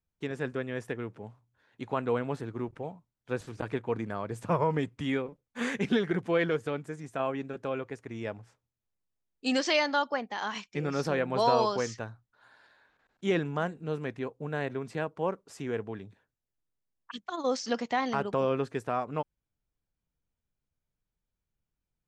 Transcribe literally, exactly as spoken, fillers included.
¿Quién es el dueño de este grupo? Y cuando vemos el grupo, resulta que el coordinador estaba metido en el grupo de los once y estaba viendo todo lo que escribíamos. Y no se habían dado cuenta. Ay, Y no que nos son habíamos dado bobos. cuenta. Y el man nos metió una denuncia por ciberbullying. A todos los que estaban en el A grupo. todos los que estaban. No,